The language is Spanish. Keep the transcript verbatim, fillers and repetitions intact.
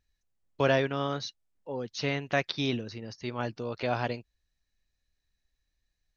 Por ahí unos ochenta kilos, si no estoy mal, tuvo que bajar en...